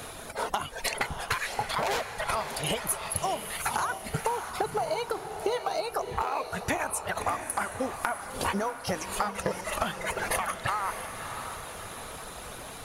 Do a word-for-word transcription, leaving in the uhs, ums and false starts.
Ah. Oh, die hängt. Oh, ah, oh, that's my ankle. Hit my ankle. Oh, my pants. Oh, oh, oh, oh. No, Kenzie. Oh, oh.